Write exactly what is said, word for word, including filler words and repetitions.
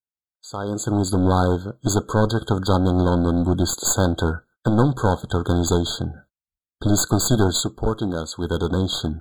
Science and Wisdom Live is a project of Jamyang London Buddhist Center, a non-profit organization. Please consider supporting us with a donation.